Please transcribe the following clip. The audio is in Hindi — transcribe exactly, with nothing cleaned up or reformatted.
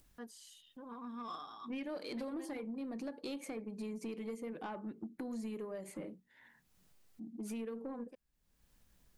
अच्छा हाँ। जीरो दोनों साइड नहीं, मतलब एक साइड भी जी जीरो, जैसे आप टू जीरो ऐसे, जीरो को हम